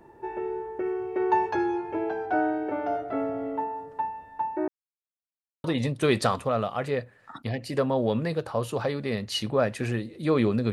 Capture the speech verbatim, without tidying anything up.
已经对长出来了，而且你还记得吗？我们那个桃树还有点奇怪，就是又有那个。